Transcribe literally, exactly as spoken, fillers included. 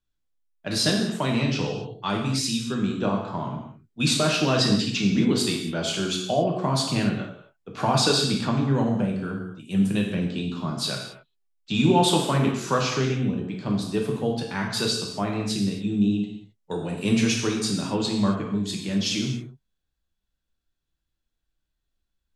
At Ascendant Financial, I B C for me dot com, we specialize in teaching real estate investors all across Canada the process of becoming your own banker, the infinite banking concept. Do you also find it frustrating when it becomes difficult to access the financing that you need, or when interest rates in the housing market moves against you?